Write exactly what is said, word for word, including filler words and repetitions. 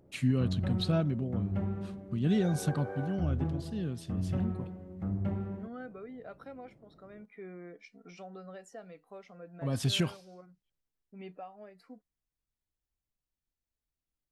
cure et trucs comme ça, mais bon, euh, faut y aller, hein, cinquante millions à dépenser, c'est long, quoi. Ouais, bah oui, après, moi, je pense quand même que j'en donnerais, tu sais, à mes proches, en mode ma bah, c'est sûr. Ou, ou mes parents et tout.